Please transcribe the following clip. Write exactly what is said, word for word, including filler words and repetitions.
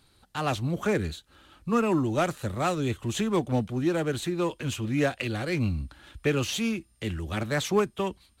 a las mujeres. No era un lugar cerrado y exclusivo como pudiera haber sido en su día el harén, pero sí el lugar de asueto